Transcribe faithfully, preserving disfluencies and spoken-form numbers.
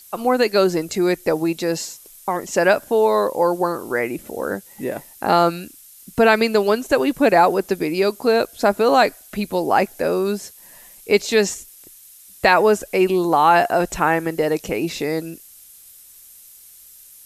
more that goes into it that we just aren't set up for or weren't ready for. Yeah. Um, but I mean, the ones that we put out with the video clips, I feel like people like those. It's just, that was a lot of time and dedication